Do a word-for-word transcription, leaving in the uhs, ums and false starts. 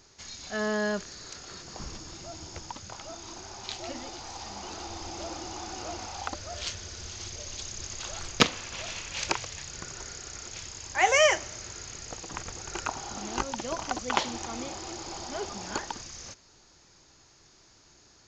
Uh, I live! No, Jolt is leaking from it. No, it's not.